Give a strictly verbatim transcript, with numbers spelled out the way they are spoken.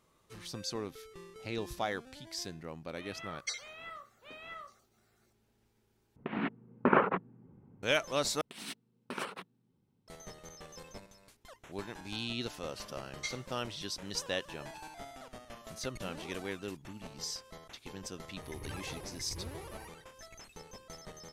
for some sort of hail, fire, peak syndrome, but I guess not. Yeah, let's... Uh, wouldn't be the first time. Sometimes you just miss that jump. And sometimes you gotta wear little booties to convince other people that you should exist.